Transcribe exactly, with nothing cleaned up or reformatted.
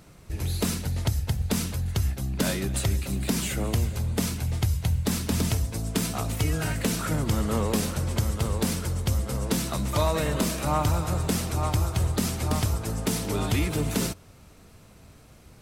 Now you're taking control. I feel like a criminal. I'm falling apart. We're leaving for